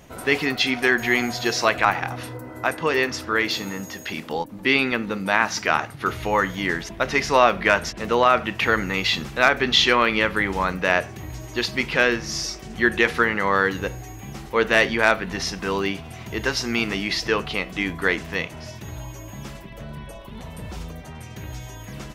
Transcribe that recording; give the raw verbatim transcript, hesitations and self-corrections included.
They can achieve their dreams just like I have. I put inspiration into people. Being the mascot for four years, that takes a lot of guts and a lot of determination. And I've been showing everyone that just because you're different or that, or that you have a disability, it doesn't mean that you still can't do great things.